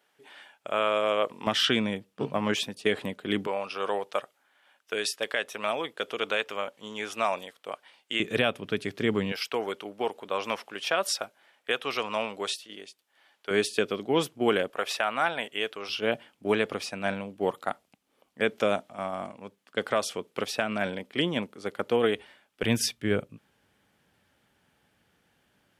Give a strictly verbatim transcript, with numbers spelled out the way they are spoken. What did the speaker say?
э, машины, полномочная техника, либо он же ротор. То есть такая терминология, которую до этого и не знал никто. И ряд вот этих требований, что в эту уборку должно включаться, это уже в новом ГОСТе есть. То есть этот ГОСТ более профессиональный, и это уже более профессиональная уборка. Это э, вот как раз вот профессиональный клининг, за который, в принципе...